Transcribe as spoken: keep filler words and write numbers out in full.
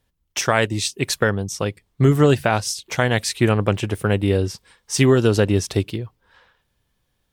try these experiments, like move really fast, try and execute on a bunch of different ideas, see where those ideas take you.